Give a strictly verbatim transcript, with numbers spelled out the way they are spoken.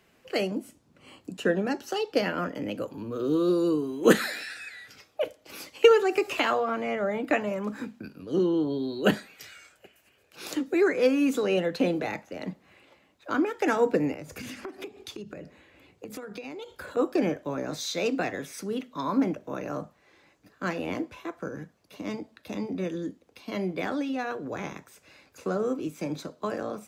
things. You turn them upside down and they go moo. It was like a cow on it or any kind of animal. Moo. We were easily entertained back then. So I'm not going to open this because I'm not going to keep it. It's organic coconut oil, shea butter, sweet almond oil, cayenne pepper, can, candel, candelia wax, clove essential oils,